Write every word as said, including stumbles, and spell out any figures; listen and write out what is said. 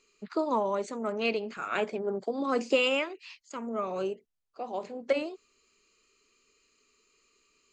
Cứ ngồi xong rồi nghe điện thoại thì mình cũng hơi chán, xong rồi cơ hội thăng tiến.